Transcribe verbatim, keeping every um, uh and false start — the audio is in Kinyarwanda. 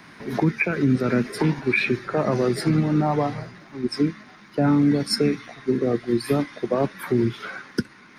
guca inzaratsi gushika abazimu n abanzi cyangwa se kuraguza ku bapfuye